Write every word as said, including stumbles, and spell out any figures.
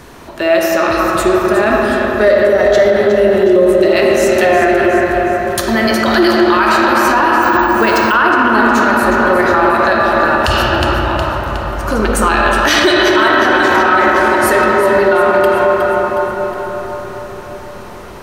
There's South, two of them, but yeah, genuinely love this. Um, and then it's got a little eyeshadow set, which I've never tried so far. I have it because I'm excited. I've never tried so really like